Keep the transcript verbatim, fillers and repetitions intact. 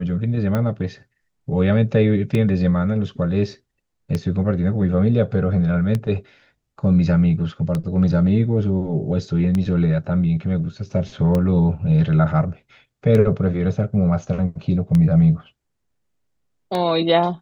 yo fin de semana, pues obviamente hay fines de semana en los cuales estoy compartiendo con mi familia, pero generalmente con mis amigos, comparto con mis amigos o, o estoy en mi soledad también, que me gusta estar solo, eh, relajarme, pero prefiero estar como más tranquilo con mis amigos. Oh, ya.